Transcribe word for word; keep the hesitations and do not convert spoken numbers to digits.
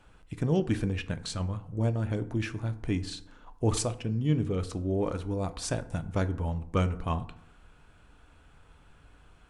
It can all be finished next summer, when I hope we shall have peace, or such an universal war as will upset that vagabond Bonaparte.